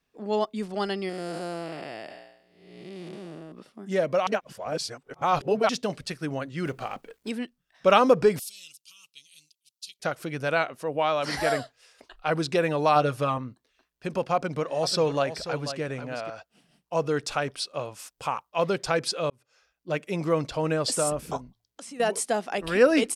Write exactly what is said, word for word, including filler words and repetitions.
Well, you've won on your uh, before. Yeah, but I got flies. Ah, well, I just don't particularly want you to pop it. Even, but I'm a big fan of popping, and TikTok figured that out. For a while, I was getting, I was getting a lot of um, pimple popping, but also but like also I was like, getting I was uh, get- other types of pop, other types of like ingrown tonail stuff. And, see that stuff? I can't. Really? It's